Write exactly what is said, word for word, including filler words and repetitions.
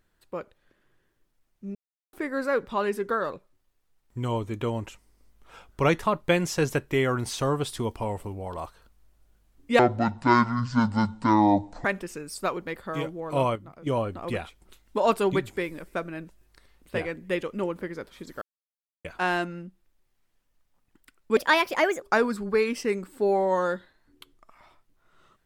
but no one figures out Polly's a girl. No, they don't. But I thought Ben says that they are in service to a powerful warlock. Yeah, but then he said that they're apprentices, so that would make her yeah. a warlock. Oh, not a, yeah, not a yeah. Witch. But also, a witch being a feminine thing, yeah. and they don't. No one figures out that she's a girl. Yeah. Um. Which I actually, I was, I was waiting for.